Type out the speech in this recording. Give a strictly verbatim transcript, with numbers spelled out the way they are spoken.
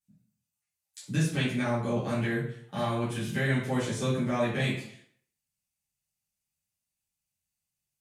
this bank now go under, uh, which is very unfortunate. Silicon Valley Bank